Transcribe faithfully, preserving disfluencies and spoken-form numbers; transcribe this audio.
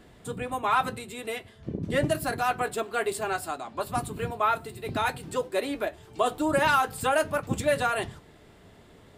Supremo Mayawati ji ने केंद्र सरकार पर जमकर निशाना साधा। बसपा सुप्रीमो मायावती जी ने कहा कि जो गरीब है, मजदूर है, आज सड़क पर कुचले जा रहे हैं।